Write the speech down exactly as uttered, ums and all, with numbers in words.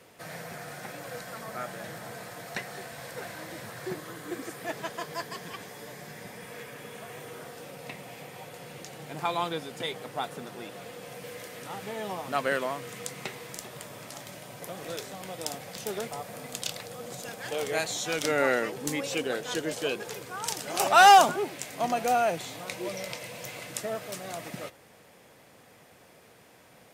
And how long does it take, approximately? Not very long. Not very long. Some of the, some of the sugar. Sugar. That's sugar. We need sugar. Sugar's good. Oh! Oh my gosh. Be careful now because